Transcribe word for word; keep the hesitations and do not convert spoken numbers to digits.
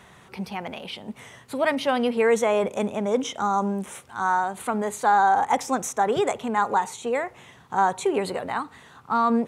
contamination. So what I'm showing you here is a, an image um, uh, from this uh, excellent study that came out last year, uh, two years ago now, um,